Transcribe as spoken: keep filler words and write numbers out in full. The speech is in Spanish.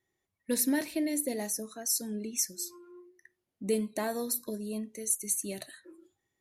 Los márgenes de las hojas son lisos, dentados o dientes de sierra.